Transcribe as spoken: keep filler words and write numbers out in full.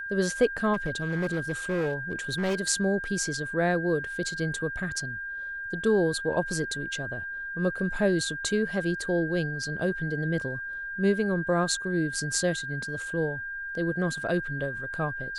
There was a thick carpet on the middle of the floor, which was made of small pieces of rare wood fitted into a pattern. The doors were opposite to each other, and were composed of two heavy tall wings and opened in the middle, moving on brass grooves inserted into the floor. They would not have opened over a carpet.